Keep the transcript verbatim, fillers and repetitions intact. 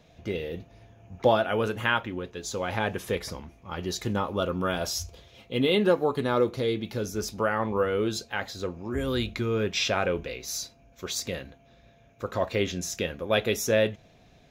did, but I wasn't happy with it, so I had to fix them. I just could not let them rest. And it ended up working out okay because this brown rose acts as a really good shadow base for skin, for Caucasian skin. But like I said,